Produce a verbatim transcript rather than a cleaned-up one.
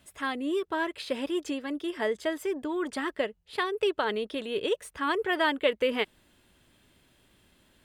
स्थानीय पार्क शहरी जीवन की हलचल से दूर जाकर शांति पाने के लिए एक स्थान प्रदान करते हैं।